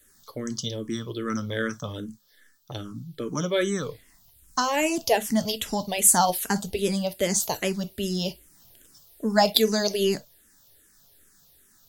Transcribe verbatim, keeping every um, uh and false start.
quarantine I'll be able to run a marathon. Um, but what about you? I definitely told myself at the beginning of this that I would be regularly